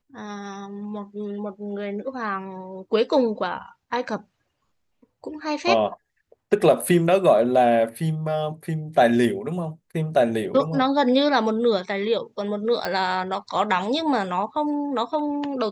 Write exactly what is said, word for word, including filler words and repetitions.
À, một một người nữ hoàng cuối cùng của Ai Cập cũng hay phết. Ờ, tức là phim đó gọi là phim ờ, phim tài liệu đúng không? Phim tài liệu Đúng, đúng không? nó gần như là một nửa tài liệu, còn một nửa là nó có đóng nhưng mà nó không nó không đầu